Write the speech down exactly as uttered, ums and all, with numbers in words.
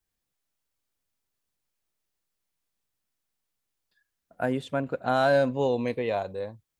आयुष्मान को आ, वो मेरे को याद है।